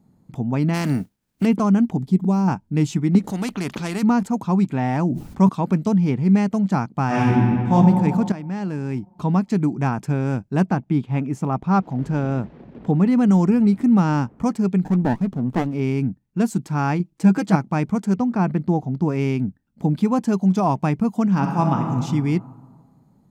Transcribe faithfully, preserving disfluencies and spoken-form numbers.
ผมไว้แน่นในตอนนั้นผมคิดว่าในชีวิตนี้คงไม่เกลียดใครได้มากเท่าเขาอีกแล้วเพราะเขาเป็นต้นเหตุให้แม่ต้องจากไปพ่อไม่เคยเข้าใจแม่เลยเขามักจะดุด่าเธอและตัดปีกแห่งอิสรภาพของเธอผมไม่ได้มโนเรื่องนี้ขึ้นมาเพราะเธอเป็นคนบอกให้ผมฟังเองและสุดท้ายเธอก็จากไปเพราะเธอต้องการเป็นตัวของตัวเองผมคิดว่าเธอคงจะออกไปเพื่อค้นหาความหมายของชีวิต